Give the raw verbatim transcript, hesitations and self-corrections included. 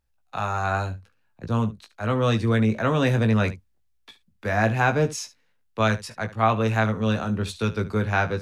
Uh, I don't I don't really do any I don't really have any, like, bad habits, but I probably haven't really understood the good habits